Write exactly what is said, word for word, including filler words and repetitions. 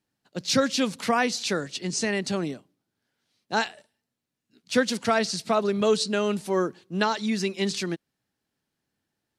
a Church of Christ church in San Antonio. Uh, Church of Christ is probably most known for not using instruments.